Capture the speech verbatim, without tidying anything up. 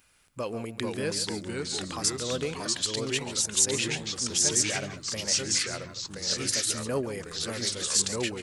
But when we do this, we do this possibility, distinguishing the sensation from the sense data vanishes. At least that's no way of preserving the distinction.